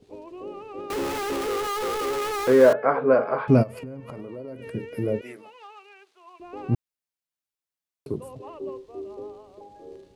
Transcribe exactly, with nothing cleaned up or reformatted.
هي احلى احلى افلام، خلي بالك القديمه.